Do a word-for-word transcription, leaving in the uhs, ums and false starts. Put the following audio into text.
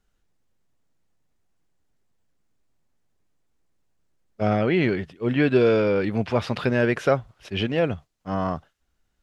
Bah oui, au lieu de. Ils vont pouvoir s'entraîner avec ça. C'est génial. Hein.